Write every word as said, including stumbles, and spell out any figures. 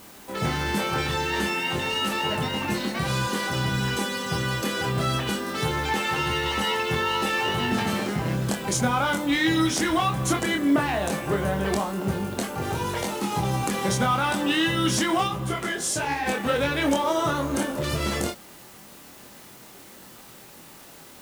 It's not unusual to be mad with anyone. It's not unusual to be sad with anyone.